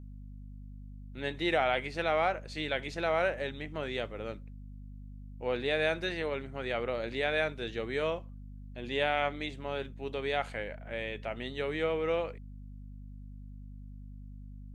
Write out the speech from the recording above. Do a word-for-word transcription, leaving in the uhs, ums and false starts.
Mentira, la quise lavar. Sí, la quise lavar el mismo día, perdón. O el día de antes llegó el mismo día, bro. El día de antes llovió. El día mismo del puto viaje eh, también llovió, bro.